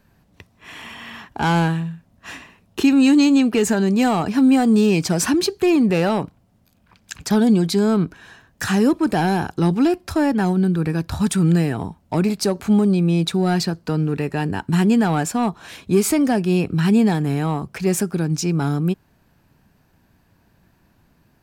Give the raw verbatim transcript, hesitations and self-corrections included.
아, 김윤희님께서는요, 현미 언니, 저 삼십 대인데요. 저는 요즘 가요보다 러브레터에 나오는 노래가 더 좋네요. 어릴 적 부모님이 좋아하셨던 노래가 나, 많이 나와서 옛 생각이 많이 나네요. 그래서 그런지 마음이